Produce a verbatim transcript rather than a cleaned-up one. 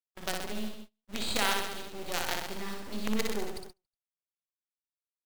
बद्री विशाल की पूजा अर्चना नियमित रूप